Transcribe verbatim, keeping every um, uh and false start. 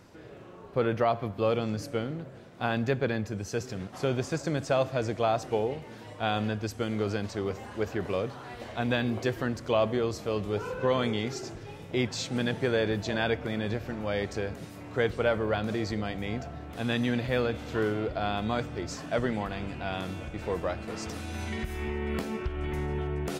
Put a drop of blood on the spoon and dip it into the system. So the system itself has a glass bowl um, that the spoon goes into with, with your blood, and then different globules filled with growing yeast, each manipulated genetically in a different way to create whatever remedies you might need, and then you inhale it through a mouthpiece every morning um, before breakfast.